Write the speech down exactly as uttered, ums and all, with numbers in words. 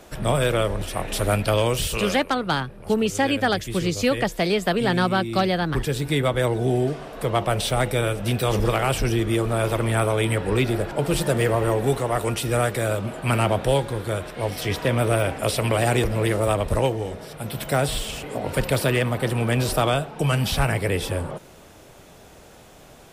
No, era un setanta-dos... Josep Albà, comissari de l'exposició Castellers de Vilanova, Colla de Mar. Potser sí que hi va haver algú que va pensar que dintre dels bordegassos hi havia una determinada línia política. O potser també hi va haver algú que va considerar que manava poc o que el sistema d'assembleari no li agradava prou. En tot cas, el fet Casteller en aquells moments estava començant a créixer.